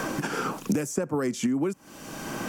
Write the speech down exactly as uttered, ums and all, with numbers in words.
that separates you? What is